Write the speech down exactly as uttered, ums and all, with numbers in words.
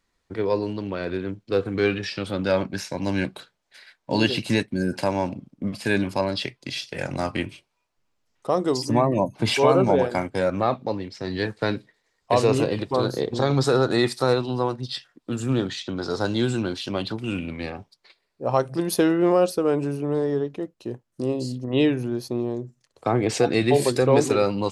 Kanka alındım bayağı dedim. Zaten böyle düşünüyorsan devam etmesinin anlamı yok. O da hiç Evet. ikiletmedi. Tamam bitirelim falan çekti işte ya ne yapayım. Kanka Pişman mı? bu Pişman mı arada ama yani kanka ya ne yapmalıyım sence? Ben abi mesela sen niye Elif'ten, pişmansın e, ya? sen mesela sen Elif'ten ayrıldığın zaman hiç üzülmemiştin mesela. Sen niye üzülmemiştin? Ben çok üzüldüm ya. Ya haklı bir sebebin varsa bence üzülmene gerek yok ki. Niye niye üzülesin yani? Kanka sen Elif'ten Olmadıysa mesela olmadı.